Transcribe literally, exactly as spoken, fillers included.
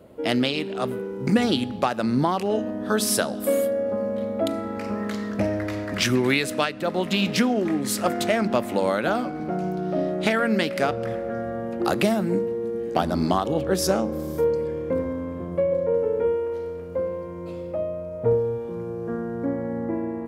and made, of, made by the model herself. Jewelry is by Double D Jewels of Tampa, Florida. Hair and makeup, again, by the model herself.